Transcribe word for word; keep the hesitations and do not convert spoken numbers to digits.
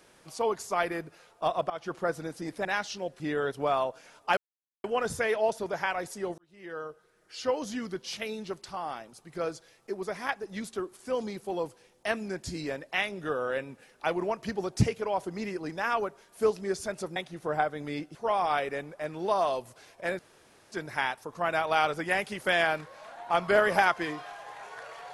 I'm so excited uh, about your presidency. It's national here as well. I, I want to say also the hat I see over here shows you the change of times, because it was a hat that used to fill me full of enmity and anger, and I would want people to take it off immediately. Now it fills me a sense of thank you for having me, pride and, and love. And it's a hat, for crying out loud. As a Yankee fan, I'm very happy.